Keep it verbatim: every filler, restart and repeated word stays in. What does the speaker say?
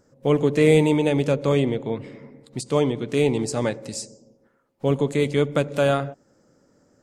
Olgu teenimine, mida toimigu, mis toimigu teenimisametis. Olgu keegi õpetaja,